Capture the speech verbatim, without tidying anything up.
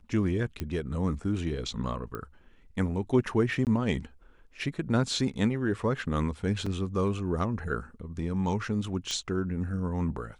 Juliet could get no enthusiasm out of her, and look which way she might, she could not see any reflection on the faces of those around her of the emotions which stirred in her own breast.